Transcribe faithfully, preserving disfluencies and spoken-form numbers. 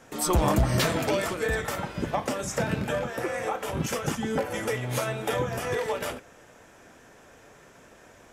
To him. I wanna stand away. I don't trust you if you ain't man.